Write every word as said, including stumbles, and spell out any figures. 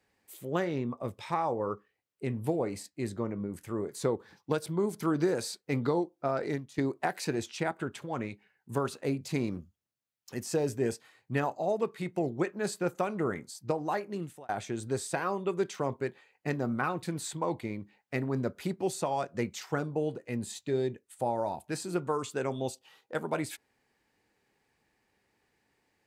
flame of power in voice is going to move through it. So let's move through this and go uh, into Exodus chapter twenty, verse eighteen. It says this, now all the people witnessed the thunderings, the lightning flashes, the sound of the trumpet, and the mountain smoking. And when the people saw it, they trembled and stood far off. This is a verse that almost everybody's